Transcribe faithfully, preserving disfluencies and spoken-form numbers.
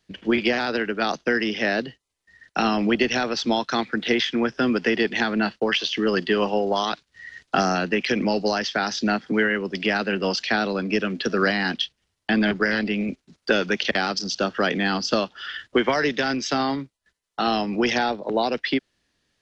we gathered about thirty head. Um, we did have a small confrontation with them, but they didn't have enough horses to really do a whole lot. Uh, they couldn't mobilize fast enough, and we were able to gather those cattle and get them to the ranch. And they're branding the, the calves and stuff right now. So we've already done some. Um, we have a lot of people